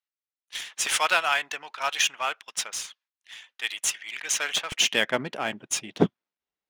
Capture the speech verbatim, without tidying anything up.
Sie fordern einen demokratischen Wahlprozess, der die Zivilgesellschaft stärker mit einbezieht.